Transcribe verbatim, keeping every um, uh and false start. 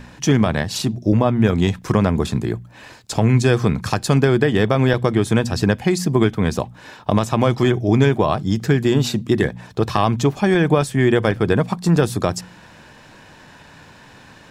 일주일 만에 십오만 명이 불어난 것인데요. 정재훈 가천대 의대 예방의학과 교수는 자신의 페이스북을 통해서 아마 삼월 구일 오늘과 이틀 뒤인 십일일 또 다음 주 화요일과 수요일에 발표되는 확진자 수가